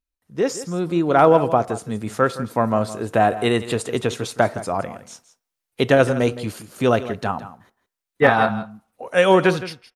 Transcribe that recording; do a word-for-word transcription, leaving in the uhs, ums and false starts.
This movie, what I love about this movie, first and foremost, is that it is just it just respects its audience. It doesn't make you feel like you're dumb. Yeah. Um, or, or does it